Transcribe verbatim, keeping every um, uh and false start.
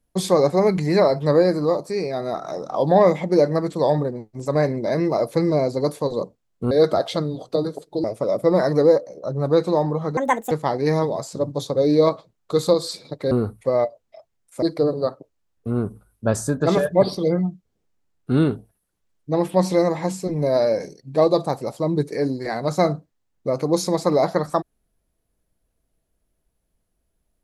بص، هو الافلام الجديده الاجنبيه دلوقتي يعني عموما بحب الاجنبي طول عمري من زمان، من ايام فيلم ذا جاد فازر. مم. هي اكشن مختلف، كل فالافلام الاجنبيه الاجنبيه طول عمرها جرف عليها مؤثرات بصريه، قصص، حكايات. مم. ف فايه الكلام ده. مم. بس انت انما في شايف. مصر هنا مم. انما في مصر هنا بحس ان الجوده بتاعت الافلام بتقل. يعني مثلا لو تبص مثلا لاخر